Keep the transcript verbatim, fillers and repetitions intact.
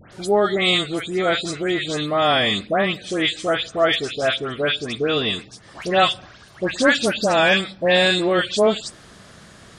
War games with the U S invasion in mind. Banks face fresh crisis after investing billions. You know, it's Christmas time, and we're supposed